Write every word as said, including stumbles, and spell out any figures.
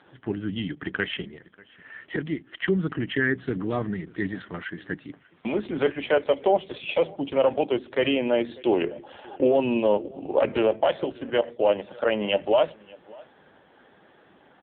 в пользу ее прекращения. Сергей, в чем заключается главный тезис вашей статьи? Мысль заключается в том, что сейчас Путин работает скорее на историю. Он обезопасил себя в плане сохранения власти.